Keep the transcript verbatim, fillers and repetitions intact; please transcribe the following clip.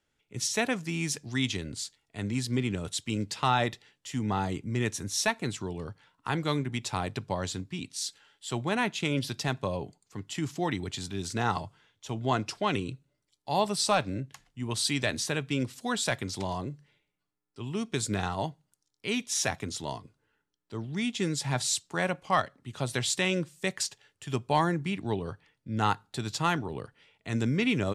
Instead of these regions and these MIDI notes being tied to my minutes and seconds ruler, I'm going to be tied to bars and beats. So when I change the tempo from two forty, which it is now, to one twenty, all of a sudden you will see that instead of being four seconds long, the loop is now eight seconds long. The regions have spread apart because they're staying fixed to the bar and beat ruler, not to the time ruler. And the MIDI note